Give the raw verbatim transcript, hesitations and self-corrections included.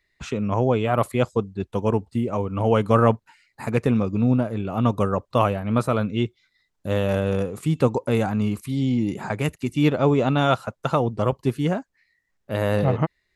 مش ان هو يعرف ياخد التجارب دي، او ان هو يجرب الحاجات المجنونة اللي انا جربتها. يعني مثلا ايه، آه في تج... يعني في حاجات كتير قوي انا خدتها واتضربت فيها. آه اها.